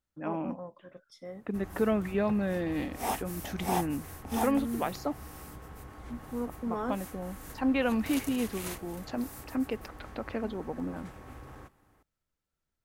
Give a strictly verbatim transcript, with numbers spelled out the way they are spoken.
어, 어, 그렇지. 근데 그런 위험을 좀 줄이는. 그러면서 또 맛있어. 그렇구만. 막판에 또 참기름 휘휘 두르고 참 참깨 탁탁탁 해가지고 먹으면